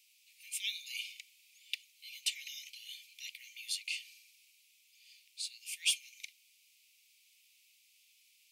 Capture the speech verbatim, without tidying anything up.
And finally, you can turn on the background music. So the first one